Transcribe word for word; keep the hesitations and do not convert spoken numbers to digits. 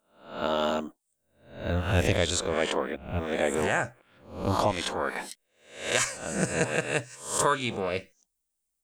Um, I think I just go by Torg. I don't think I go. Yeah. Don't call me Torg. Yeah. Torgy boy.